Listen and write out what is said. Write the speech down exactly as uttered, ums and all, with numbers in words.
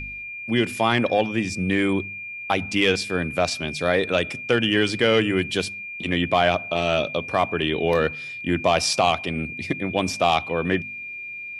we would find all of these new ideas for investments, right? Like thirty years ago, you would just, you know, you buy a, a property, or you would buy stock in, in one stock, or maybe